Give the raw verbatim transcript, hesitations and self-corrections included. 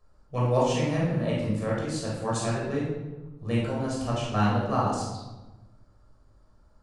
When watching him in eighteen thirty say four-sidedly, Lincoln has touched land at last.